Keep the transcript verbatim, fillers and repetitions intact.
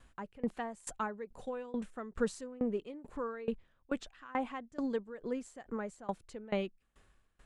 I confess I recoiled from pursuing the inquiry which I had deliberately set myself to make.